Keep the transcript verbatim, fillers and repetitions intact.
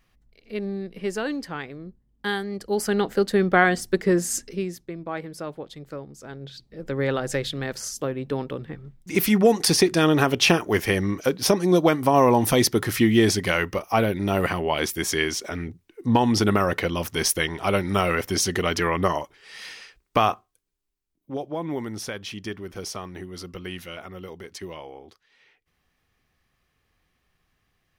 in his own time and also not feel too embarrassed because he's been by himself watching films and the realisation may have slowly dawned on him. If you want to sit down and have a chat with him, something that went viral on Facebook a few years ago, but I don't know how wise this is, and moms in America love this thing. I don't know if this is a good idea or not. But what one woman said she did with her son, who was a believer and a little bit too old,